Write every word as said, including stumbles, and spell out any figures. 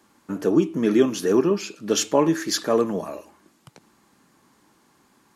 quaranta-vuit milions d'euros d'espoli fiscal anual.